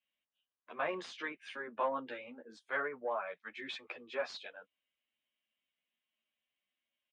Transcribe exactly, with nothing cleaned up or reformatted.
The main street through Bolondine is very wide, reducing congestion and